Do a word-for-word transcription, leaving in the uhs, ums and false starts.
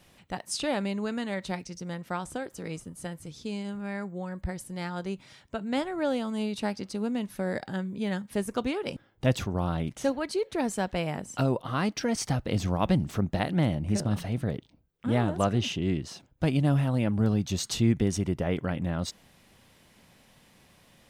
That's true. I mean, women are attracted to men for all sorts of reasons, sense of humor, warm personality, but men are really only attracted to women for, um, you know, physical beauty. That's right. So what'd you dress up as? Oh, I dressed up as Robin from Batman. He's cool. my favorite. Oh, yeah, I love good. his shoes. But you know, Hallie, I'm really just too busy to date right now.